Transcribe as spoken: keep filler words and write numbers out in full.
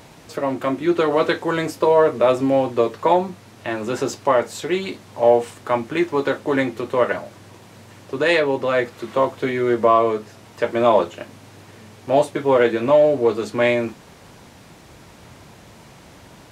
It's from Computer Water Cooling Store Dazmode dot com, and this is part three of complete water cooling tutorial. Today I would like to talk to you about terminology. Most people already know what this means